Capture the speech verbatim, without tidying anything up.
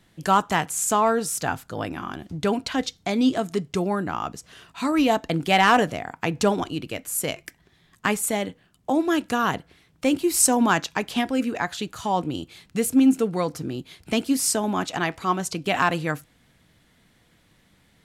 got that SARS stuff going on. Don't touch any of the doorknobs. Hurry up and get out of there. I don't want you to get sick. I said, oh my God, thank you so much. I can't believe you actually called me. This means the world to me. Thank you so much. And I promise to get out of here.